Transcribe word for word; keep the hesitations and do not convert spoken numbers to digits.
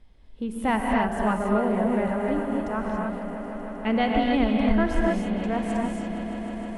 He sat thus while the lawyer read a lengthy document, and at the end personally addressed us.